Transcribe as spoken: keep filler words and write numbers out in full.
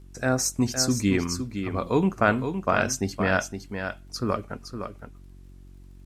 erst nicht erst zugeben, nicht zugeben, aber irgendwann, irgendwann war es nicht mehr, nicht mehr zu leugnen. Zu leugnen.